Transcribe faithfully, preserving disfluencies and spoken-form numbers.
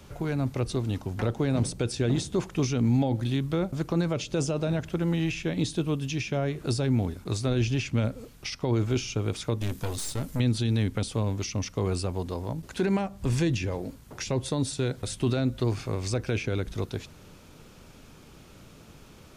Brakuje nam pracowników, brakuje nam specjalistów, którzy mogliby wykonywać te zadania, którymi się Instytut dzisiaj zajmuje. Znaleźliśmy szkoły wyższe we wschodniej Polsce, między innymi Państwową Wyższą Szkołę Zawodową, który ma wydział kształcący studentów w zakresie elektrotechniki.